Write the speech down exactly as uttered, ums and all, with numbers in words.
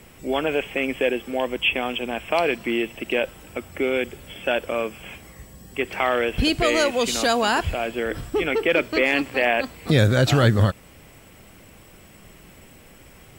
One of the things that is more of a challenge than I thought it'd be is to get a good set of guitarists, people bass, that will you know, show up, you know, get a band that. Yeah, that's um, right, Mark.